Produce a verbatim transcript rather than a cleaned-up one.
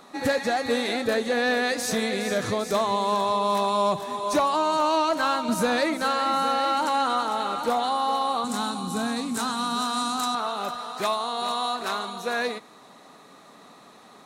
جلیل شیر خدا جانم زینب جانم زینب جانم زینب